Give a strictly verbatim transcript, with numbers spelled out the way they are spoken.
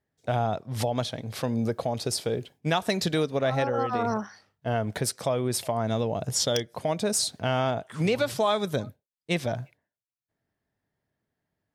uh, vomiting from the Qantas food. Nothing to do with what I had already, because um, Chloe was fine otherwise. So Qantas, uh, never fly with them, ever.